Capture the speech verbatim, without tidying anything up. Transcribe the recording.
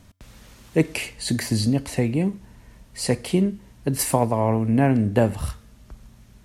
Ekk seg tezniqt-agi, sakin ad teffɣeḍ ɣer unnar n ddabex.